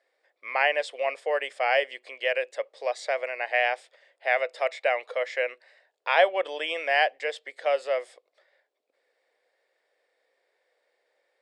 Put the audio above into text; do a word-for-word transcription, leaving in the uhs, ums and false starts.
minus one forty-five, you can get it to plus seven and a half, have a touchdown cushion. I would lean that just because of